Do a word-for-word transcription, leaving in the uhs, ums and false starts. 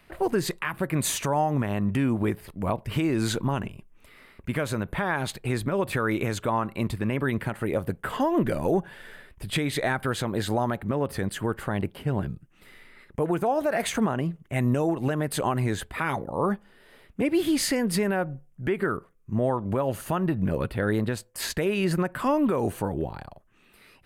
What will this African strongman do with, well, his money? Because in the past, his military has gone into the neighboring country of the Congo to chase after some Islamic militants who are trying to kill him. But with all that extra money and no limits on his power, maybe he sends in a bigger, more well-funded military and just stays in the Congo for a while.